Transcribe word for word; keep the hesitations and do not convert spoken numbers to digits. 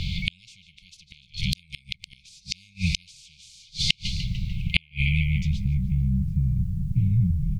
unless you're supposed to be using them because then this is...